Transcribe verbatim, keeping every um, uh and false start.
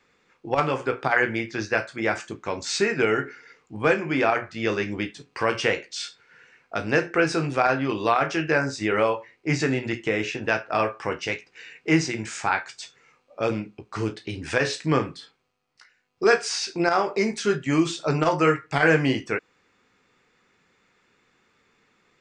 one of the parameters that we have to consider when we are dealing with projects. A net present value larger than zero is an indication that our project is in fact a good investment. Let's now introduce another parameter.